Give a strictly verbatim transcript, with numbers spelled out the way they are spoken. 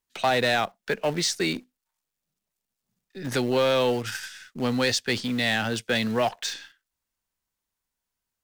played out. But obviously the world, when we're speaking now, has been rocked